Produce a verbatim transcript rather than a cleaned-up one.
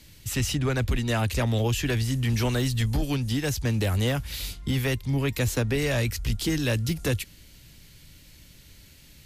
C'est Sidoine Apollinaire à Clermont reçu la visite d'une journaliste du Burundi la semaine dernière. Yvette Mouré-Kassabé a expliqué la dictature.